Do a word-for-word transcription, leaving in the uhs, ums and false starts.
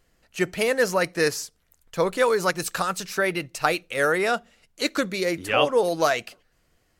Japan is like this, Tokyo is like this concentrated, tight area. It could be a total, yep. like,